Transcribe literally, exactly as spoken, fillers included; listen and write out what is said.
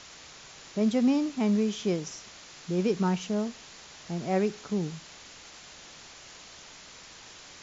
Benjamin Henry Sheares, David Marshall and Eric Khoo.